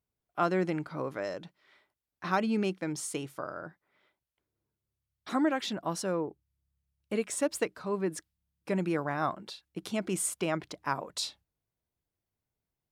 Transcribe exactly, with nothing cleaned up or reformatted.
other than COVID? How do you make them safer? Harm reduction also, it accepts that COVID's going to be around. It can't be stamped out.